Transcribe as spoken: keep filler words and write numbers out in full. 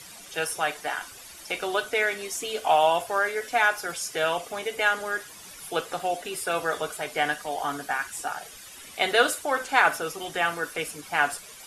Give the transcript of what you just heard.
just like that. Take a look there and you see all four of your tabs are still pointed downward. Flip the whole piece over, it looks identical on the back side. And those four tabs, those little downward facing tabs,